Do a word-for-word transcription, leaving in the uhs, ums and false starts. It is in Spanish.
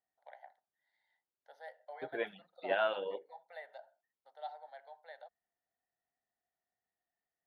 por ejemplo. Entonces, obviamente tú no te la vas a comer completa, no te la vas a comer completa.